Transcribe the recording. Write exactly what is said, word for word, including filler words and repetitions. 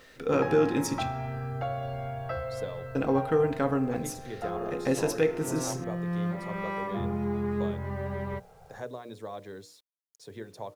uh, build institutions in our current governments. I suspect this is... About the game, we'll talk about the win, but the headline is Rodgers, so here to talk